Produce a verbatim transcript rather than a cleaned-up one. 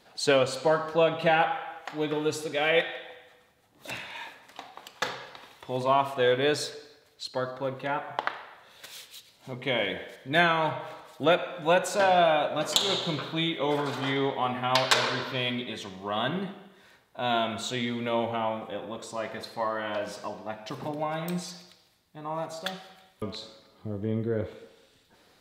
So a spark plug cap, wiggle this guy, pulls off, there it is, spark plug cap. Okay, now let, let's, uh, let's do a complete overview on how everything is run. Um, so you know how it looks like as far as electrical lines and all that stuff. Harvey and Griff.